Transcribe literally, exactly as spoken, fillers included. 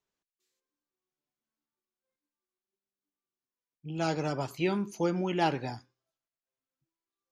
La grabación fue muy larga.